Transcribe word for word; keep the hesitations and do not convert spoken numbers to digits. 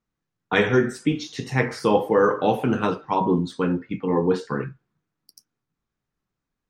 I heard speech-to-text software often has problems when people are whispering.